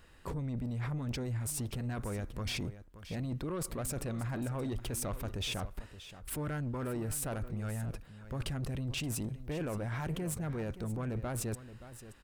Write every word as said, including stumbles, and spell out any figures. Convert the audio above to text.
کو میبینی همان جایی هستی که نباید باشی، یعنی درست وسط محله های کثافت شب. فوراً بالای سرت میآیند با کمترین چیزی. به علاوه هرگز نباید دنبال بعضی از